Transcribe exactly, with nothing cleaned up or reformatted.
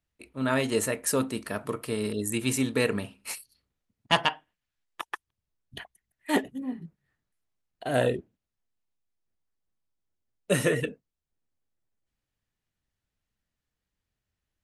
Una belleza exótica porque es difícil verme. Ay.